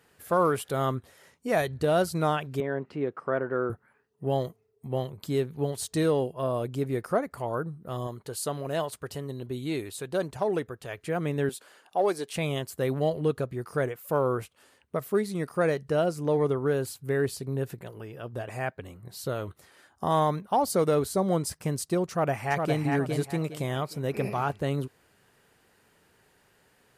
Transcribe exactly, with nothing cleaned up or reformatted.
First, um, yeah, it does not guarantee a creditor won't won't give won't still uh, give you a credit card um, to someone else pretending to be you. So it doesn't totally protect you. I mean, there's always a chance they won't look up your credit first, but freezing your credit does lower the risk very significantly of that happening. So um, also, though, someone can still try to hack try into to hack your existing in, accounts, and they can buy things.